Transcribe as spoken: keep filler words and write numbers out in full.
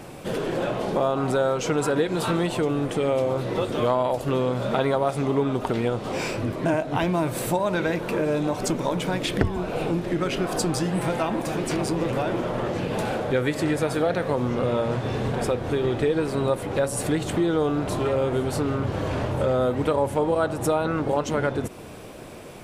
War ein sehr schönes Erlebnis für mich und äh, ja, auch eine einigermaßen gelungene Premiere. Äh, einmal vorneweg äh, noch zu Braunschweig-Spiel und Überschrift zum Siegen verdammt. Willst du das unterschreiben? Ja, wichtig ist, dass wir weiterkommen. Äh, das hat Priorität, das ist unser erstes Pflichtspiel und äh, wir müssen äh, gut darauf vorbereitet sein. Braunschweig hat jetzt